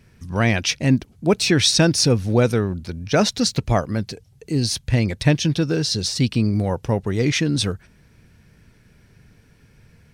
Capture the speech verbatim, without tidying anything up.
branch. And what's your sense of whether the Justice Department is paying attention to this, is seeking more appropriations, or?